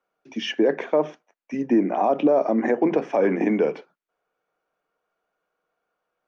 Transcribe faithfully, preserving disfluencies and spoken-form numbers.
die Schwerkraft, die den Adler am Herunterfallen hindert.